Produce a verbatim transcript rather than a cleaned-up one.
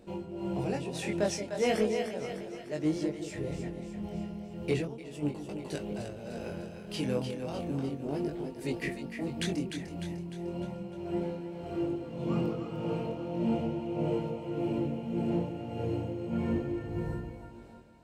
Voilà, je suis passé derrière l'abbaye habituelle et je rentre dans une grotte euh, qui est l'endroit où les moines ont vécu au tout début.